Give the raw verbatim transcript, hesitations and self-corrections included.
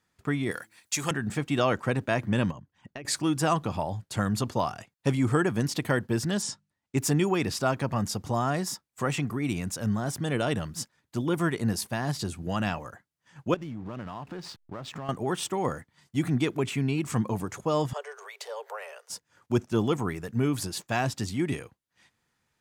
per year. two hundred fifty dollars credit back minimum. Excludes alcohol. Terms apply. Have you heard of Instacart Business? It's a new way to stock up on supplies, fresh ingredients, and last-minute items delivered in as fast as one hour. Whether you run an office, restaurant, or store, you can get what you need from over twelve hundred retail brands with delivery that moves as fast as you do.